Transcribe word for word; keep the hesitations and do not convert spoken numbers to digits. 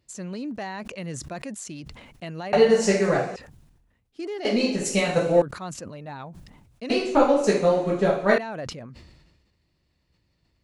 Jackson leaned back in his bucket seat and lighted a cigarette. He didn't need to scan the board constantly now. Any trouble signal would jump right out at him.